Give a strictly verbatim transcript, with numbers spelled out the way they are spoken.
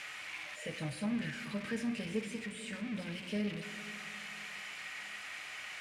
Cet ensemble représente les exécutions dans lesquelles